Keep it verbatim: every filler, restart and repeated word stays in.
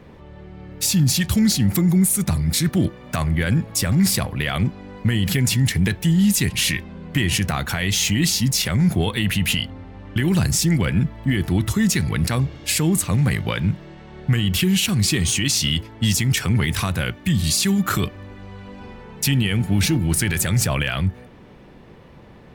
信息通信分公司党支部党员蒋小良，每天清晨的第一件事便是打开学习强国 A P P， 浏览新闻，阅读推荐文章，收藏美文。每天上线学习已经成为他的必修课。今年五十五岁的蒋小良